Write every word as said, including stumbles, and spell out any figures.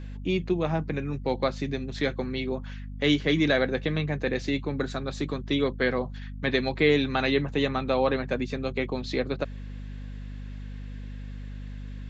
y tú vas a aprender un poco así de música conmigo. Hey Heidi, la verdad es que me encantaría seguir conversando así contigo, pero me temo que el manager me está llamando ahora y me está diciendo que el concierto está